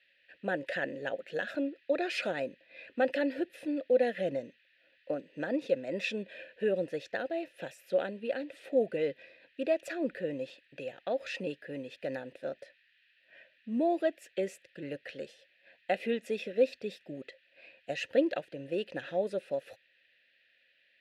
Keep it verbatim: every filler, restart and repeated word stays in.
Man kann laut lachen oder schreien, man kann hüpfen oder rennen. Und manche Menschen hören sich dabei fast so an wie ein Vogel, wie der Zaunkönig, der auch Schneekönig genannt wird. Moritz ist glücklich. Er fühlt sich richtig gut. Er springt auf dem Weg nach Hause vor Freude.